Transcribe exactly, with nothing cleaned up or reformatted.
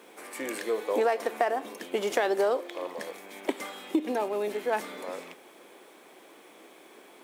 Choose goat. You like the feta? Did you try the goat? I'm not. You're not willing to try? I'm not.